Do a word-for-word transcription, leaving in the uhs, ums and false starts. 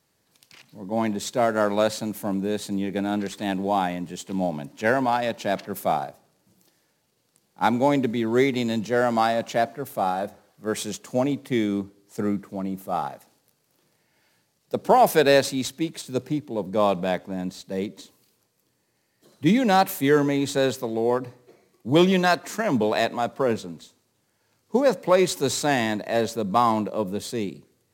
We're going to start our lesson from this, and you're going to understand why in just a moment. Jeremiah chapter five. I'm going to be reading in Jeremiah chapter five, verses twenty-two through twenty-five. The prophet, as he speaks to the people of God back then, states, "Do you not fear me, says the Lord? Will you not tremble at my presence? Who hath placed the sand as the bound of the sea?